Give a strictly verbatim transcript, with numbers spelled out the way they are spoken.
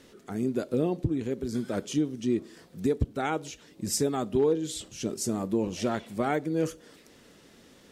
ainda amplo e representativo de deputados e senadores, o senador Jacques Wagner,